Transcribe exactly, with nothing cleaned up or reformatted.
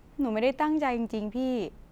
หนูไม่ได้ตั้งใจจริงๆพี่